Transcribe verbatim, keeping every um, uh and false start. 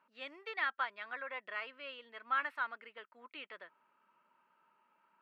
എന്തിനാപ്പാ ഞങ്ങളുടെ ഡ്രൈവേയിൽ നിർമ്മാണ സാമഗ്രികൾ കൂട്ടിയിട്ടത്?